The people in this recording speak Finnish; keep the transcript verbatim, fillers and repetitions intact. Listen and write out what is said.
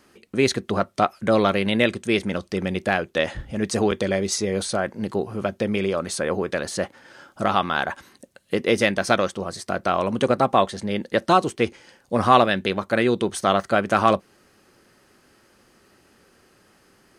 viisikymmentätuhatta dollaria, niin neljäkymmentäviisi minuuttia meni täyteen. Ja nyt se huitelee vissiin jossain niin kuin hyvä, ettei miljoonissa jo huitele se rahamäärä. Et ei sentään sadoista tuhansista taitaa olla, mutta joka tapauksessa niin, ja taatusti on halvempi, vaikka ne YouTube-starat kai pitää halpaa.